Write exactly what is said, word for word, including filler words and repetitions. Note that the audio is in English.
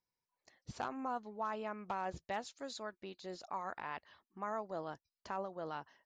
Some of Wayamba's best resort beaches are at Marawila, Talawila,